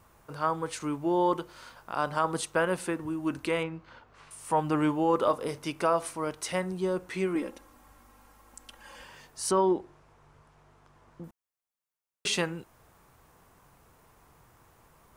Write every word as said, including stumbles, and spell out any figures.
and how much reward and how much benefit we would gain from the reward of i'tikaf for a ten year period. So